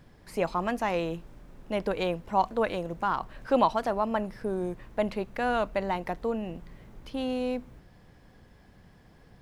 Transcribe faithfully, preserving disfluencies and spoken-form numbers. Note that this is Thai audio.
เสียความมั่นใจในตัวเองเพราะตัวเองหรือเปล่าคือหมอเข้าใจว่ามันคือเป็นทริกเกอร์เป็นแรงกระตุ้นที่